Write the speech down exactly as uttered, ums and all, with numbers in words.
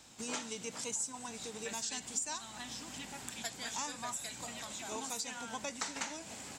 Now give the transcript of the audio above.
Oui, les dépressions, les, les machins, tout ça. Un jour, je l'ai pas pris. Ah, parce qu'elle comprend pas. Je comprends pas du tout l'hébreu.